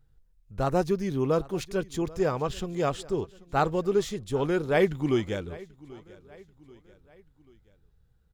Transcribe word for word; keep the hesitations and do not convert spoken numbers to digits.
দাদা যদি রোলারকোস্টার চড়তে আমার সঙ্গে আসত, তার বদলে সে জলের রাইডগুলোয় গেল।